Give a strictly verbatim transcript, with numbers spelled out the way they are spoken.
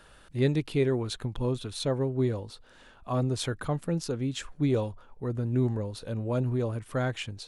The indicator was composed of several wheels. On the circumference of each wheel were the numerals, and one wheel had fractions.